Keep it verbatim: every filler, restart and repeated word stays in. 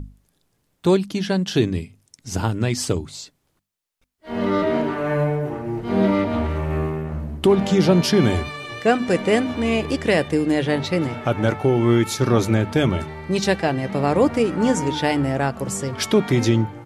Толькі жанчыны з Ганнай Соўсь. Толькі жанчыны. Кампетэнтныя і крэатыўныя жанчыны. Абмяркоўваюць розныя тэмы. Нечаканыя павароты, незвычайныя ракурсы. Штотыдзень